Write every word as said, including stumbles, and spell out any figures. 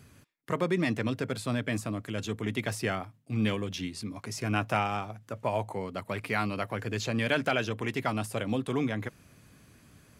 Probabilmente molte persone pensano che la geopolitica sia un neologismo, che sia nata da poco, da qualche anno, da qualche decennio. In realtà la geopolitica ha una storia molto lunga, anche